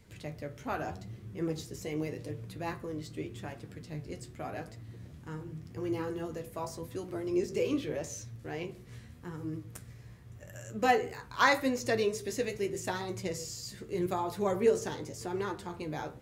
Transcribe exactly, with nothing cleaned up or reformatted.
protect their product in much the same way that the tobacco industry tried to protect its product. Um, and we now know that fossil fuel burning is dangerous, right? Um, but I've been studying specifically the scientists involved who are real scientists, so I'm not talking about